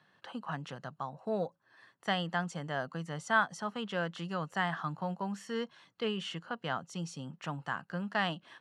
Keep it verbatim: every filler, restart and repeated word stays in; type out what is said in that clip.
退款者的保护。在当前的规则下，消费者只有在航空公司对时刻表进行重大更改，